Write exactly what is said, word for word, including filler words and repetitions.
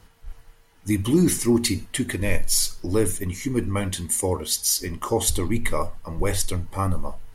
The blue-throated toucanets live in humid mountain forests in Costa Rica and western Panama.